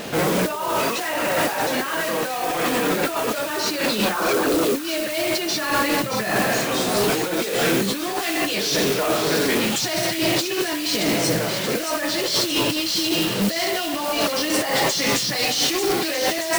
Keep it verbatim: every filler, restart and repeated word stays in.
do czerwca, czy nawet do, do, do października nie będzie żadnych problemów. Z ruchem pieszym przez tych kilka miesięcy rowerzyści i piesi będą mogli korzystać przy przejściu, które teraz